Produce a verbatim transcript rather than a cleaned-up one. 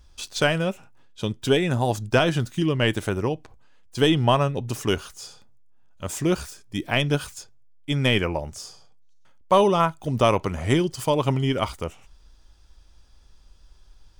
zijn er, zo'n tweeduizend kilometer verderop, twee mannen op de vlucht. Een vlucht die eindigt in Nederland. Paula komt daar op een heel toevallige manier achter.